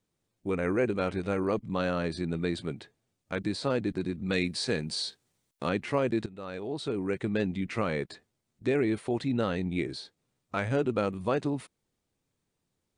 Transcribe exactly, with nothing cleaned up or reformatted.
When I read about it, I rubbed my eyes in amazement. I decided that it made sense. I tried it and I also recommend you try it. Daria, forty-nine years. I heard about Vital